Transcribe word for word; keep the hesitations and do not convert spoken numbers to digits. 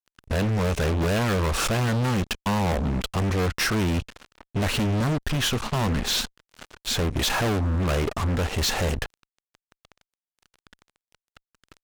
Then were they ware of a fair knight armed under a tree, lacking no piece of harness, save his helm lay under his head.